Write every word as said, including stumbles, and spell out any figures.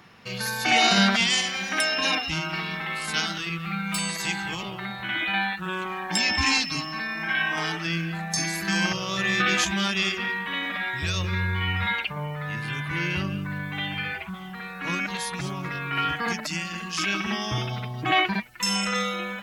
И сияние написанных стихов, непридуманных историй, лишь морей лед не закует. Он не сможет, где же море?